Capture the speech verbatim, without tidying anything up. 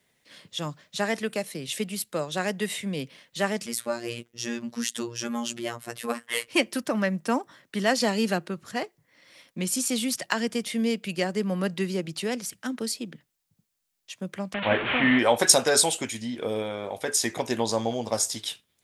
Genre, j'arrête le café, je fais du sport, j'arrête de fumer, j'arrête les soirées, je me couche tôt, je mange bien, enfin, tu vois? Il y a tout en même temps. Puis là, j'arrive à peu près. Mais si c'est juste arrêter de fumer et puis garder mon mode de vie habituel, c'est impossible. Je me plante à Ouais, chaque fois. tu- en fait, c'est intéressant ce que tu dis. Euh, en fait, c'est quand tu es dans un moment drastique.